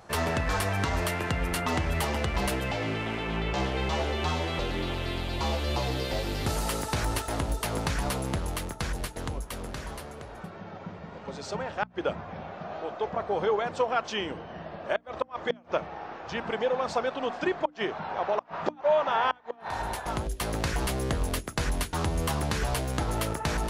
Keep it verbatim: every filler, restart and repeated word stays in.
A posição é rápida. Botou para correr o Edson Ratinho. Everton aperta. De primeiro lançamento no trípode. A bola parou na água.